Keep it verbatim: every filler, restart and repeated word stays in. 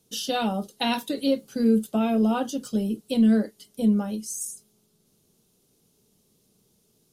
shelved after it proved biologically inert in mice.